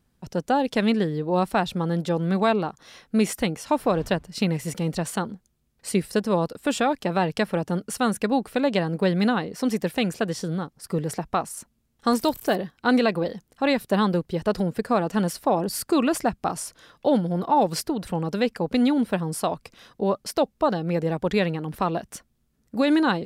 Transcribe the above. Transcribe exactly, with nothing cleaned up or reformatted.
Att där Kevin Lee och affärsmannen John Muella misstänks ha företrätt kinesiska intressen. Syftet var att försöka verka för att den svenska bokförläggaren Gui Minhai, som sitter fängslad i Kina, skulle släppas. Hans dotter, Angela Gui, har i efterhand uppgett att hon fick höra att hennes far skulle släppas om hon avstod från att väcka opinion för hans sak och stoppade medierapporteringen om fallet. Gui Minhai